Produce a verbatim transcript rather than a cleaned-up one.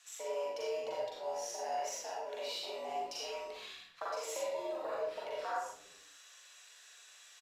Same day that was uh, established in nineteen forty-seven, or for the first